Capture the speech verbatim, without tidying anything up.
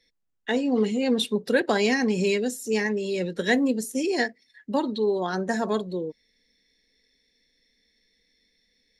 ايوه، ما هي مش مطربة يعني، هي بس يعني هي بتغني، بس هي برضو عندها برضو.